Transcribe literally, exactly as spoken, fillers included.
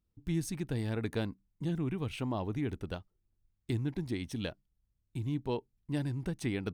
പി.എസ്.സിക്ക് തയ്യാറെടുക്കാൻ ഞാൻ ഒരു വർഷം അവധിയെടുത്തതാ, എന്നിട്ടും ജയിച്ചില്ല. ഇനിയിപ്പോ ഞാൻ എന്താ ചെയ്യേണ്ടത്?